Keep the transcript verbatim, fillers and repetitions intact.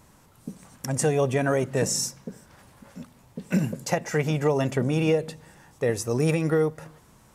until you'll generate this tetrahedral intermediate. There's the leaving group.